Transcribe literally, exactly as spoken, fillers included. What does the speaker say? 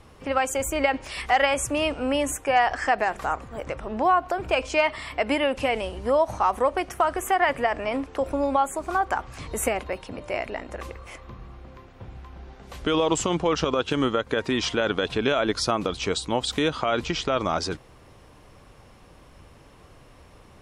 vasitəsilə rəsmi Minskə xəbərdarlıq edib. Bu addım təkcə bir ölkənin yox, Avropa İttifaqı sərhədlərinin toxunulmazlığına da zərbə kimi dəyərləndirilib. Belarusun Polşadakı müvəqqəti işlər vəkili Aleksandr Chesnovski, Xarici İşlər Naziri